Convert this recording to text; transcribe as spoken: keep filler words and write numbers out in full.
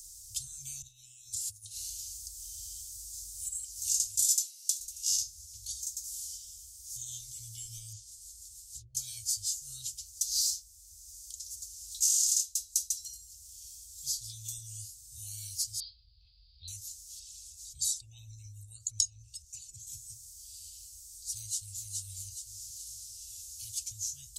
turn down weigh-ins for uh, I'm going to do the, the y-axis first. This is a normal y-axis length. This is the one I'm going to be working on. It's actually for uh, X two Freak.